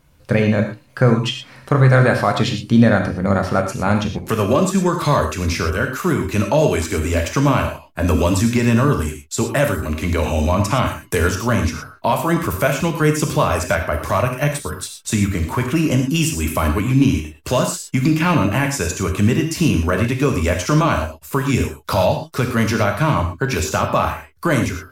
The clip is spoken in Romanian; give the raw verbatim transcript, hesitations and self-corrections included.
trainer, coach, proprietari de afaceri și tineri antreprenori aflați la început. For the ones who work hard to ensure their crew can always go the extra mile, and the ones who get in early so everyone can go home on time. There's Grainger, offering professional grade supplies backed by product experts so you can quickly and easily find what you need. Plus, you can count on access to a committed team ready to go the extra mile for you. Call, click Grainger dot com, or just stop by. Grainger,